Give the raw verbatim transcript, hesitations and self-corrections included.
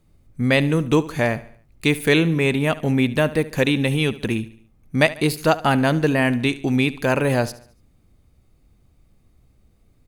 ਮੈਨੂੰ ਦੁੱਖ ਹੈ ਕਿ ਫਿਲਮ ਮੇਰੀਆਂ ਉਮੀਦਾਂ 'ਤੇ ਖਰੀ ਨਹੀਂ ਉਤਰੀ। ਮੈਂ ਇਸ ਦਾ ਆਨੰਦ ਲੈਣ ਦੀ ਉਮੀਦ ਕਰ ਰਿਹਾ ਸੀ।